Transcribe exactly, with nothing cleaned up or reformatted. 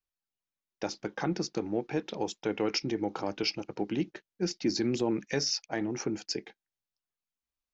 Das bekannteste Moped aus der Deutschen Demokratischen Republik ist die Simson S einundfünfzig.